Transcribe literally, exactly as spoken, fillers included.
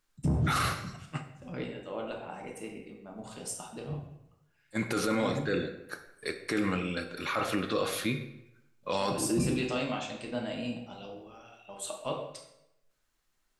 طيب أدور لك على حاجة تاني إما مخي يستحضرها. انت زي ما قلت تمام. لك، الكلمة اللي الحرف اللي تقف فيه اه اقعد بس سيب قول. لي تايم، عشان كده أنا إيه، لو لو سقطت